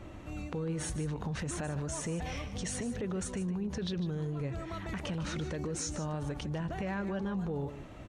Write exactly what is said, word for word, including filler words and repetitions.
Pois devo confessar a você que sempre gostei muito de manga, aquela fruta gostosa que dá até água na boca.